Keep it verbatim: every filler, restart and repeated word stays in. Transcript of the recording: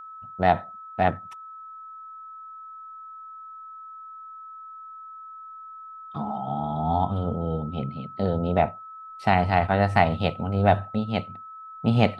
แบบแบบอ๋อเออเออเห็นเห็นเออมีแบบใช่ใช่เขาจะใส่เห็ดบางทีแบบมีเห็ดมีเห็ด